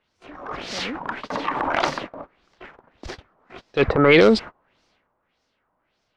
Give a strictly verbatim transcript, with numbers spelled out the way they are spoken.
The tomatoes?